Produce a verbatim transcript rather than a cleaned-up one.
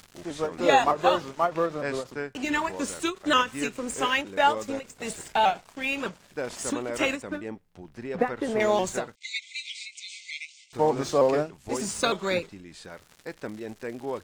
Right yeah. My version, my version of the You know what? The soup Nazi from Seinfeld, he makes this uh, cream of sweet potato soup. That's in there also. Fold this all in. This is so great.